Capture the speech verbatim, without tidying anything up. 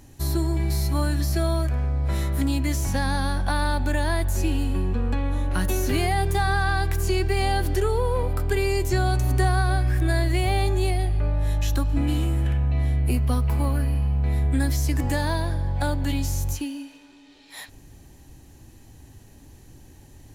Свой взор в небеса обрати, от света к тебе вдруг придет вдохновение, чтоб мир и покой навсегда обрести.